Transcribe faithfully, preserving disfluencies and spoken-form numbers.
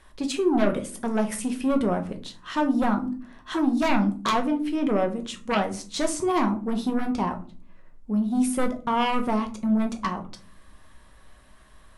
Did you notice, Alexey Fyodorovitch, how young, how young Ivan Fyodorovitch was just now when he went out, when he said all that and went out?